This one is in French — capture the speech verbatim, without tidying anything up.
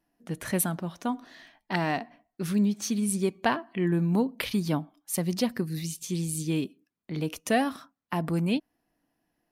de très important, euh, vous n'utilisiez pas le mot client. Ça veut dire que vous utilisiez lecteur, abonné.